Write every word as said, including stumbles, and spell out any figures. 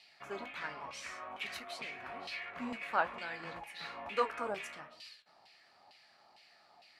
Sarı paylaş, küçük şeyler büyük farklar yaratır. Doktor Ötker.